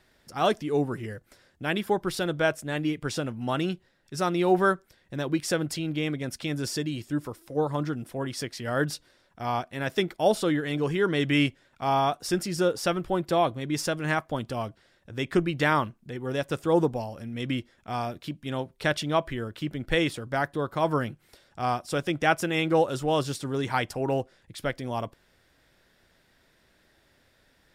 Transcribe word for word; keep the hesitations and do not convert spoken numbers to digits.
I like the over here. ninety-four percent of bets, ninety-eight percent of money is on the over. In that week seventeen game against Kansas City, he threw for four hundred forty-six yards. Uh, and I think also your angle here may be, uh, since he's a seven-point dog, maybe a seven-and-a-half-point dog, they could be down they, where they have to throw the ball and maybe uh, keep, you know, catching up here or keeping pace or backdoor covering. Uh, so I think that's an angle, as well as just a really high total, expecting a lot of